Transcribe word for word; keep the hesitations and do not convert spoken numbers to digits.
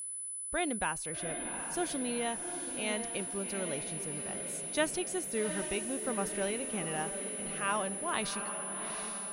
brand ambassadorship, social media, and influencer relations and events. Jess takes us through her big move from Australia to Canada and how and why she